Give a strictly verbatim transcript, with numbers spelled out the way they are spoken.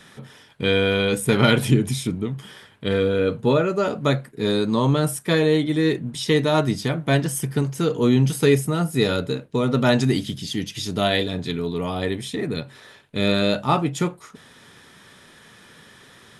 Ee, sever diye düşündüm. Ee, bu arada bak, e, No Man's Sky ile ilgili bir şey daha diyeceğim. Bence sıkıntı oyuncu sayısından ziyade. Bu arada bence de iki kişi, üç kişi daha eğlenceli olur. O ayrı bir şey de. Ee, abi çok